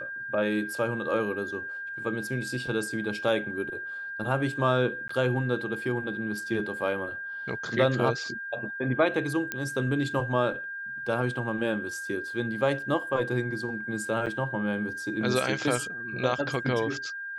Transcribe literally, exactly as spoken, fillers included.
bei zweihundert Euro oder so. Ich war mir ziemlich sicher, dass sie wieder steigen würde. Dann habe ich mal dreihundert oder vierhundert investiert auf einmal. Und Okay, dann habe krass. ich, wenn die weiter gesunken ist, dann bin ich noch mal, da habe ich noch mal mehr investiert. Wenn die weit, noch weiterhin gesunken ist, dann habe ich noch mal mehr investi- Also investiert. einfach Bis, dann hat es die nachverkauft.